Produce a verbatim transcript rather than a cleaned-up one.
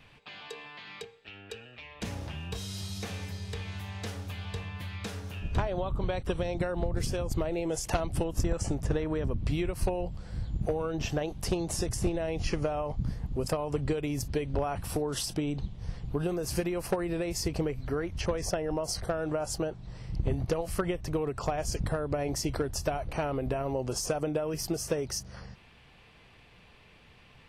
Hi, and welcome back to Vanguard Motor Sales. My name is Tom Foltios, and today we have a beautiful orange nineteen sixty-nine Chevelle with all the goodies, big block, four speed. We're doing this video for you today so you can make a great choice on your muscle car investment. And don't forget to go to classic car buying secrets dot com and download the seven deadliest mistakes